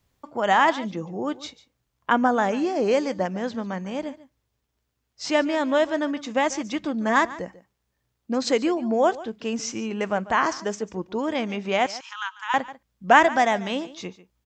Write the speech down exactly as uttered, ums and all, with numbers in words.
A coragem de Ruth? Amá-la-ia ele da mesma maneira? Se a minha noiva não me tivesse dito nada, não seria o morto quem se levantasse da sepultura e me viesse relatar barbaramente